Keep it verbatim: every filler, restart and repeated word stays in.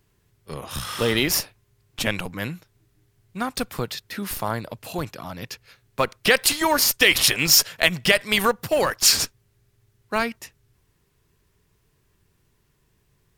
Ugh. Ladies, gentlemen, not to put too fine a point on it, but get to your stations and get me reports. Right?